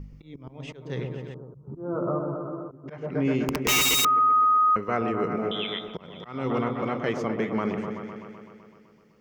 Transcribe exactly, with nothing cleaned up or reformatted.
What's your take? Yeah, um, definitely I value it more. Like, I know when I when I pay some big money for